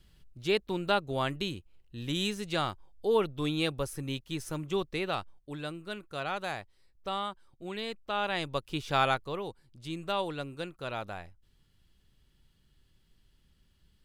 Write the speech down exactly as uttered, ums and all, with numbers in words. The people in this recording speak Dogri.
जे तुं'दा गुआंढी लीज़ जां होर दूइयें बसनीकी समझौतें दा उल्लंघन करा दा ऐ, तां उ'नें धाराएं बक्खी शारा करो जिं'दा ओह् उल्लंघन करा दा ऐ।